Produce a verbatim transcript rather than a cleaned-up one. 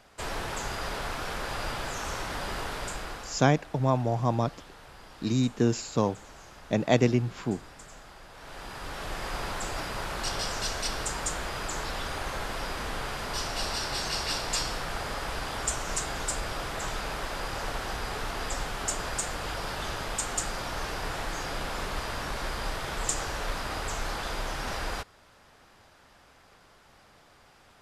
Syed Omar Mohamed, Lee De-Sov, and Adeline Fu.